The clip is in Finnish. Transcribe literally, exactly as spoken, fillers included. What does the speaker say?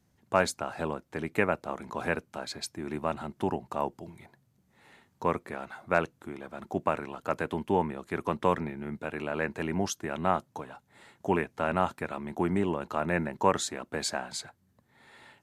Paistaa heloitteli kevätaurinko herttaisesti yli vanhan Turun kaupungin. Korkean, välkkyilevän kuparilla katetun tuomiokirkon tornin ympärillä lenteli mustia naakkoja, kuljettaen ahkerammin kuin milloinkaan ennen korsia pesäänsä.